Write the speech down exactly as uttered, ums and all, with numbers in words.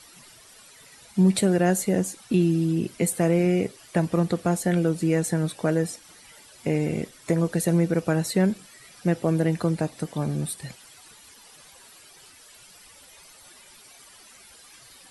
Muchas gracias y estaré tan pronto pasen los días en los cuales eh, tengo que hacer mi preparación, me pondré en contacto con usted.